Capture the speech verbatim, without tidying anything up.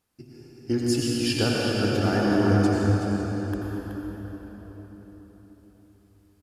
hielt sich die Stadt über drei Monate.